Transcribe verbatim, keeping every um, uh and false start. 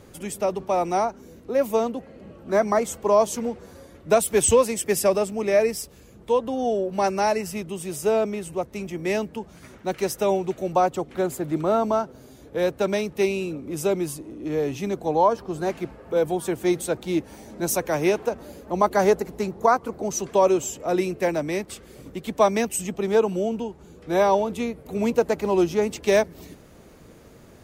do estado do Paraná, levando, né, mais próximo das pessoas, em especial das mulheres, toda uma análise dos exames, do atendimento na questão do combate ao câncer de mama. É, também tem exames é, ginecológicos, né, que é, vão ser feitos aqui nessa carreta. É uma carreta que tem quatro consultórios ali internamente, equipamentos de primeiro mundo, né, onde com muita tecnologia a gente quer